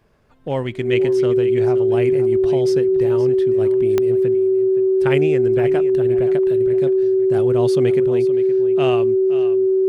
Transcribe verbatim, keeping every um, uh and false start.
Or we could make it so that you have a light and you pulse it down to like being infant, tiny, and then back up, tiny, back up, tiny, back up. That would also make it blink. Um,